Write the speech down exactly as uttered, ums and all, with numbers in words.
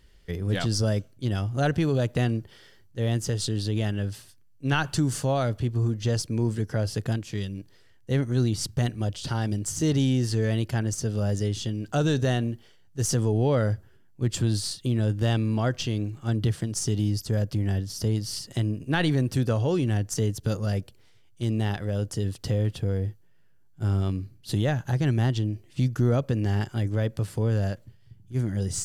which yeah. is like, you know, a lot of people back then, their ancestors, again, of not too far of people who just moved across the country, and they haven't really spent much time in cities or any kind of civilization other than the Civil War, which was, you know, them marching on different cities throughout the United States, and not even through the whole United States, but like in that relative territory. Um, so yeah, I can imagine if you grew up in that, like right before that, you haven't really